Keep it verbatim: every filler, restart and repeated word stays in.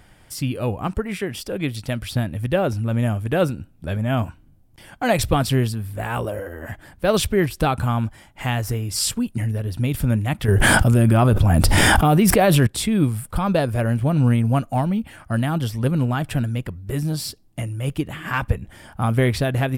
C O. I'm pretty sure it still gives you ten percent. If it does, let me know. If it doesn't, let me know. Our next sponsor is Valor. Valor Spirits dot com has a sweetener that is made from the nectar of the agave plant. Uh, these guys are two combat veterans, one Marine, one Army, are now just living a life trying to make a business and make it happen. I'm very excited to have these